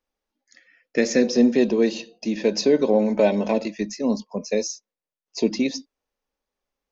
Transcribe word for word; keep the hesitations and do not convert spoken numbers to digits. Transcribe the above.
Deshalb sind wir durch die Verzögerungen beim Ratifizierungsprozess zutiefst